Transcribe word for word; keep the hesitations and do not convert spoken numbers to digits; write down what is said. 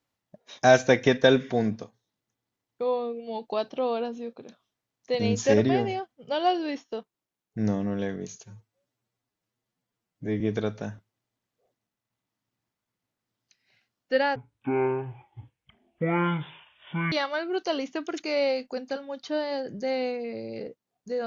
¿Hasta qué tal punto? Como cuatro horas, yo creo. Tenía ¿En serio? intermedio, ¿no lo has visto? No, no la he visto. ¿De qué trata? Trata, se llama El Brutalista porque cuentan mucho de, de